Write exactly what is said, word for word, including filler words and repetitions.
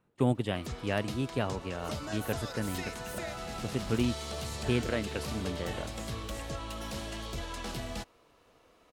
चौंक जाएं कि यार ये क्या हो गया, ये कर सकता नहीं कर सकता, तो फिर थोड़ी खेल बड़ा इंटरेस्टिंग बन जाएगा।